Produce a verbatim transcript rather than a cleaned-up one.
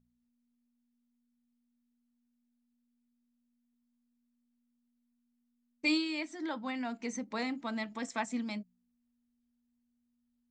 Sí, eso es lo bueno, que se pueden poner pues fácilmente.